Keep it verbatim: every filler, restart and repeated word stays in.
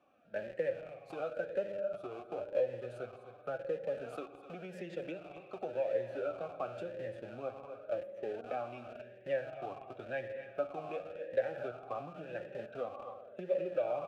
Đáng kể, giữa các kết dưới của Anderson và cơ quan dân sự, bê bê xê cho biết các cuộc gọi giữa các quan chức nhà số mười ở phố Downing, nhà của Thủ tướng Anh và cung điện đã vượt quá mức liên lạc thông thường. Hy vọng lúc đó